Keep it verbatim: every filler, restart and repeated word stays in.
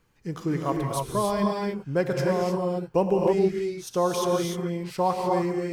including Optimus Prime, Megatron, Bumblebee, Starscream, Shockwave,